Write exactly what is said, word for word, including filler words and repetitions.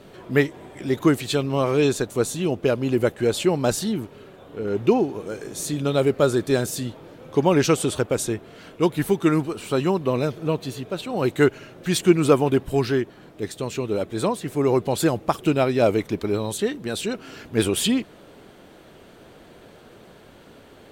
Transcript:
Mais les coefficients de marée, cette fois-ci, ont permis l'évacuation massive euh, d'eau. S'il n'en avait pas été ainsi, comment les choses se seraient passées? Donc il faut que nous soyons dans l'anticipation et que, puisque nous avons des projets d'extension de la plaisance, il faut le repenser en partenariat avec les plaisanciers, bien sûr, mais aussi